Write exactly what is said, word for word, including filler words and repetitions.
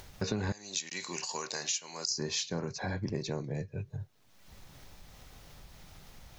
بهتون همینجوری گول خوردن شما زشتا رو تحویل جامعه دادن.